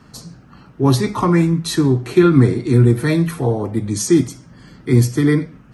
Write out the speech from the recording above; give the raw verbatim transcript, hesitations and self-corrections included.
Was he coming to kill me in revenge for the deceit in stealing